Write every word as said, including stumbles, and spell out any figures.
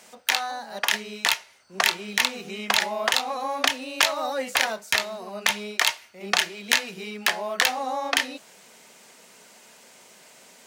কাটি দিলিহি মৰমি ঐ চাচনি দিলিহি মৰমি